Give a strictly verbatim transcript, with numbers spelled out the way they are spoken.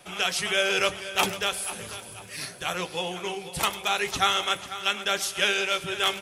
گرفتم دست در قانون تنبر کمر قندش گرفتم